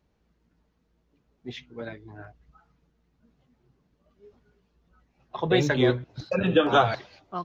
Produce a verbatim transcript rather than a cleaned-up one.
Wish ko palaging happy. Ako ba yung sagot? Nandiyan ka.